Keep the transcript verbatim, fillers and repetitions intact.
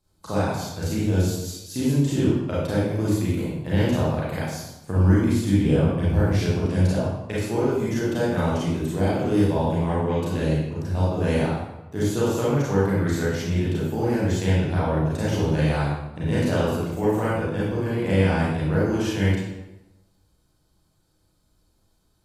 Class, as he hosts Season two of Technically Speaking, an Intel podcast from Ruby Studio in partnership with Intel. Explore the future of technology that's rapidly evolving our world today with the help of A I. There's still so much work and research needed to fully understand the power and potential of A I, and Intel is at the forefront of implementing A I in revolutionary